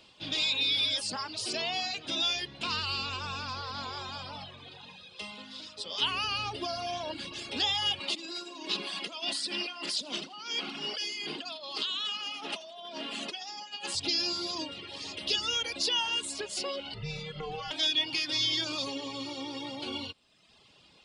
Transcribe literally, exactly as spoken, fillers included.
It's time to say goodbye. So I won't let you close enough to hurt me. No, I won't rescue you to justice. Hold me, no, I couldn't give you.